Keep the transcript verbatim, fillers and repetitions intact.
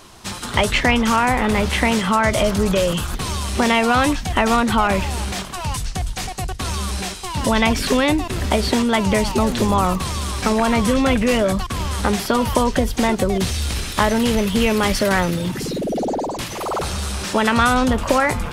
I train hard and I train hard every day. When I run, I run hard. When I swim, I swim like there's no tomorrow. And when I do my drill, I'm so focused mentally, I don't even hear my surroundings. When I'm out on the court,